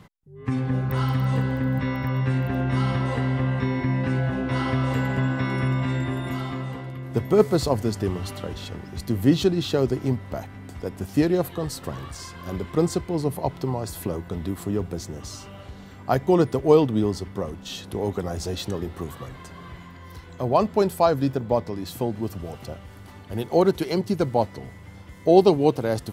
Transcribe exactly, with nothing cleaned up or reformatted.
The purpose of this demonstration is to visually show the impact that the theory of constraints and the principles of optimized flow can do for your business. I call it the oiled wheels approach to organizational improvement. A one point five litre bottle is filled with water, and in order to empty the bottle, all the water has to